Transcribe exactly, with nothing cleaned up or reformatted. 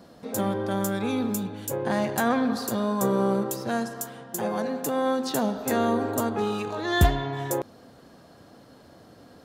Don't worry me, I am so obsessed. I want to chop your kwabi.